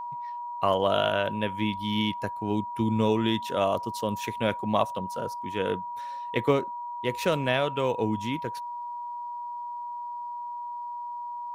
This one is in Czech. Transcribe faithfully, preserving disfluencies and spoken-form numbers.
ale nevidí takovou tu knowledge a to, co on všechno jako má v tom C S ku, že jako jak šel Neo do O G, tak